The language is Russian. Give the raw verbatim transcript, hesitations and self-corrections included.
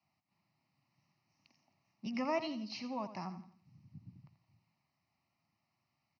Не говори ничего там.